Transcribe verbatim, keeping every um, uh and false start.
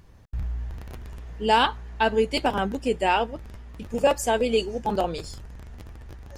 Là, abrité par un bouquet d'arbres, il pouvait observer les groupes endormis.